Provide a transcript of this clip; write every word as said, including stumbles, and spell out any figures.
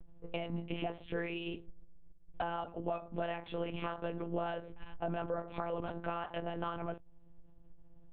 in history. Um, what, what actually happened was a member of parliament got an anonymous